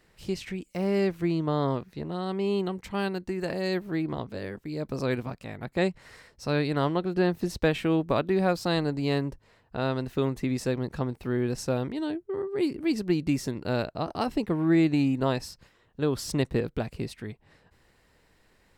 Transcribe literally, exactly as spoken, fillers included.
history every month, you know what I mean? I'm trying to do that every month, every episode if I can, okay? So, you know, I'm not going to do anything special, but I do have something at the end, um, in the film and T V segment coming through that's, um, you know, re- reasonably decent. Uh, I-, I think a really nice little snippet of Black history.